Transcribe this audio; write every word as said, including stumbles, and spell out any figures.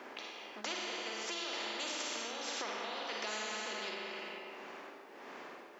This is seen as missed moves from all the gun salute.